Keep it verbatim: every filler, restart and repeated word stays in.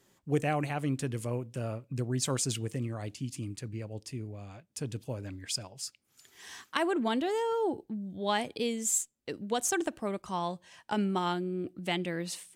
without having to devote the the resources within your I T team to be able to uh, to deploy them yourselves. I would wonder though, what is what's sort of the protocol among vendors